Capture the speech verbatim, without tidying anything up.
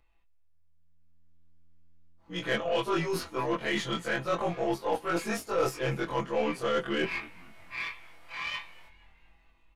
We can also use the rotational sensor composed of resistors in the control circuit.